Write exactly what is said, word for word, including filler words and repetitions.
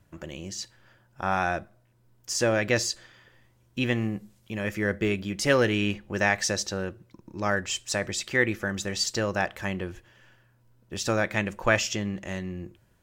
companies. Uh, so I guess even, you know, if you're a big utility with access to large cybersecurity firms, there's still that kind of there's still that kind of question and